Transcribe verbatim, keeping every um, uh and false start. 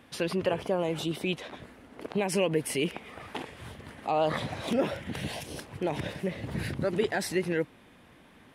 Jsem si teda chtěl nejdřív jít na Zlobici, ale no, no, ne, to by asi teď nedo...